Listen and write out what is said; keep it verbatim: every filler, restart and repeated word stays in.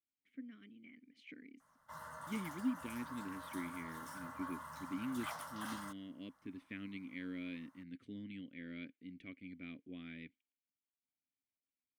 for non-unanimous juries. Yeah, he really dives into the history here, you know, through the through the English common law up to the founding era and, and the colonial era, in talking about why